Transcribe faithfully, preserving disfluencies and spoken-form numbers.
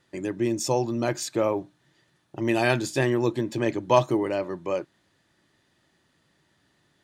They're being sold in Mexico. I mean, I understand you're looking to make a buck or whatever, but